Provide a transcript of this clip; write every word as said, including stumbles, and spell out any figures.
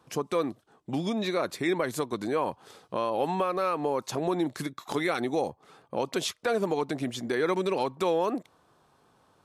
줬던 묵은지가 제일 맛있었거든요. 어, 엄마나 뭐 장모님 그, 거기가 아니고 어떤 식당에서 먹었던 김치인데 여러분들은 어떤